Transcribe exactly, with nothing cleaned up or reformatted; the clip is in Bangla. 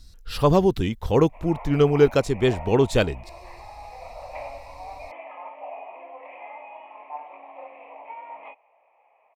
স্বভাবতই খড়গপুর তৃণমূলের কাছে বেশ বড় চ্যালেঞ্জ